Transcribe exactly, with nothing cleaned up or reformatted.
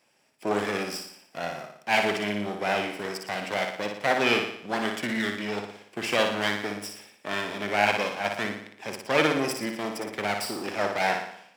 for his uh, average annual value for his contract, but probably a one or two year deal for Sheldon Rankins, and, and a guy that I think has played in this defense and could absolutely help out